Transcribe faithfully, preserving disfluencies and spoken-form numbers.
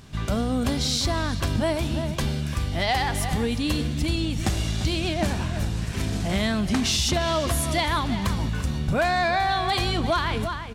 Oh, the shark babe has pretty teeth, dear, and he shows them pearly white.